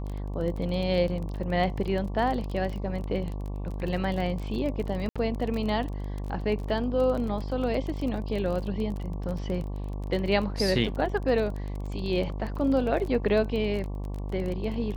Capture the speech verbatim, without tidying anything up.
o de tener enfermedades periodontales, que básicamente es los problemas de la encía, que también pueden terminar afectando no solo ese, sino que los otros dientes. Entonces tendríamos que ver sí. tu caso, pero si estás con dolor, yo creo que deberías ir